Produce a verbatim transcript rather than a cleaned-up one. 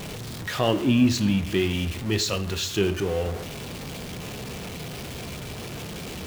can't easily be misunderstood or